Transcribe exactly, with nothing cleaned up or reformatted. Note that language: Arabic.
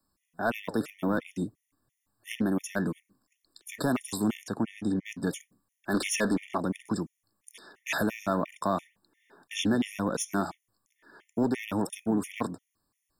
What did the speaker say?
على لطيف النوادي علما وتعلم. كان قصدنا أن تكون هذه المادة عن كتاب من أعظم الكتب أحلاها وأرقاها، أجملها وأسناها، وضع له القبول في الأرض